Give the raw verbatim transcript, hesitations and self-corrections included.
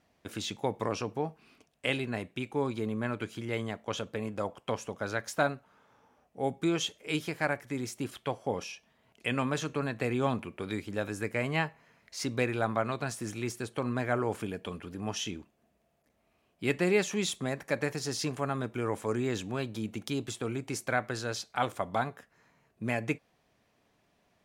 φυσικό πρόσωπο, Έλληνα υπήκοο, γεννημένο το χίλια εννιακόσια πενήντα οκτώ στο Καζακστάν, ο οποίος είχε χαρακτηριστεί φτωχός, ενώ μέσω των εταιριών του το δύο χιλιάδες δεκαεννιά συμπεριλαμβανόταν στις λίστες των μεγαλόφιλετών του δημοσίου. Η εταιρεία SwissMed κατέθεσε σύμφωνα με πληροφορίες μου εγγυητική επιστολή της τράπεζας Alpha Bank με αντίκτυπο